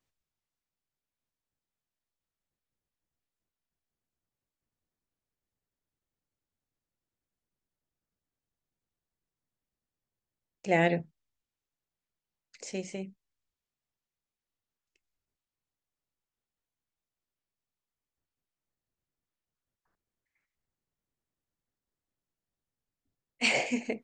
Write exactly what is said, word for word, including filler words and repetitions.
Claro, sí, sí.